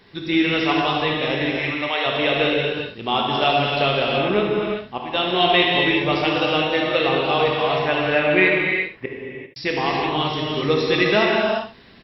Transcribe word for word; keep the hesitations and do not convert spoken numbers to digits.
ഇത് തീരുന്ന සම්බන්ධයෙන් පැහැදිලි කිරීම තමයි අපි අද මේ මාධ්‍ය සාකච්ඡාවේ අරමුණ. අපි දන්නවා මේ කොවිඩ් වසංගත තත්ත්වයක ලංකාවේ පාසල් වැව්වේ දෙසිය මාර්තු මාසයේ දොළොස් වෙනිදා